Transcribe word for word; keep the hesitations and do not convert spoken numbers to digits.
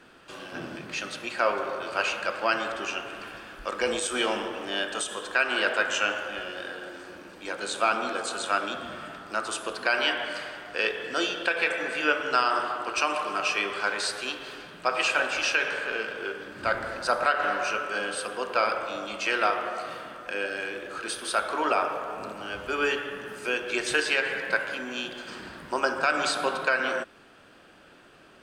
Ksiądz Michał, wasi kapłani, którzy organizują to spotkanie. Ja także jadę z wami, lecę z wami na to spotkanie. No i tak jak mówiłem na początku naszej Eucharystii, papież Franciszek tak zapragnął, żeby sobota i niedziela Chrystusa Króla były w diecezjach takimi momentami spotkań